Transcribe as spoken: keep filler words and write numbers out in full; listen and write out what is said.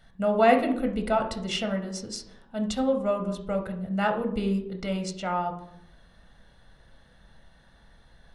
No wagon could be got to the Shimerdas until a road was broken, and that would be a day's job.